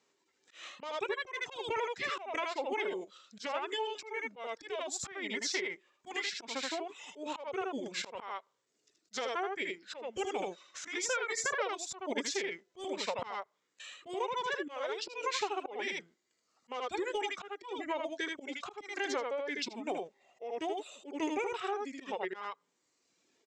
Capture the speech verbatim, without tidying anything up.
মাধ্যমিক পরীক্ষা উপলক্ষে হামলা শহরেও যান নিয়ন্ত্রণের বাড়তি ব্যবস্থা এনেছে পুলিশ প্রশাসন ও হাবড়া পৌরসভা। যাতায়াতে সম্পূর্ণ ফ্রি সার্ভিসের ব্যবস্থা করেছে পৌরসভা। পৌরপ্রধান নারায়ণ চন্দ্র সাহা বলেন, মাধ্যমিক পরীক্ষার্থী অভিভাবকদের পরীক্ষা কেন্দ্রে যাতায়াতের জন্য অটো ও টোটোর ভাড়া দিতে হবে না।